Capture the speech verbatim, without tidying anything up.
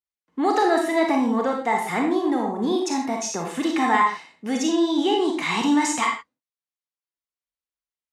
元の姿に戻ったさんにんのお兄ちゃんたちとフリカは無事に家に帰りました。